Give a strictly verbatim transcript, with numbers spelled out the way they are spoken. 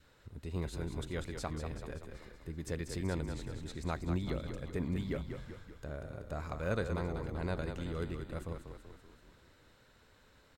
Det hænger så måske også lidt sammen med, at, at det vi tager lidt senere, når vi skal, vi skal snakke nier, at, at den nier, der, der har været der i så mange år, han er der ikke lige i øjeblikket, derfor